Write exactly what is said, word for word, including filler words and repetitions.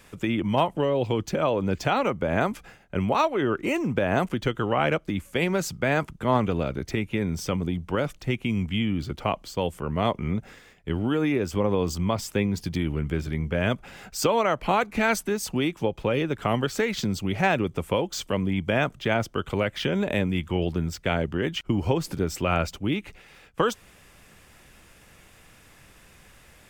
the Mont Royal Hotel in the town of Banff. And while we were in Banff, we took a ride up the famous Banff Gondola to take in some of the breathtaking views atop Sulphur Mountain. It really is one of those must things to do when visiting Banff. So in our podcast this week, we'll play the conversations we had with the folks from the Banff Jasper Collection and the Golden Sky Bridge who hosted us last week. First,